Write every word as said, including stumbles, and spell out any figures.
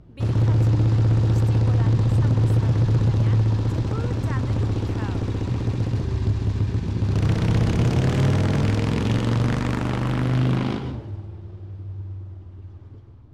बे खाथिनि मिस्थि गलानि साम'सा खानाया जोबोद जानो लुबैथाव।